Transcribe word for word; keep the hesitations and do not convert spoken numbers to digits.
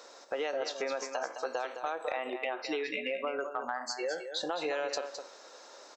But yeah, that's pretty much that for that part, and you can actually even enable the commands here. So now here are some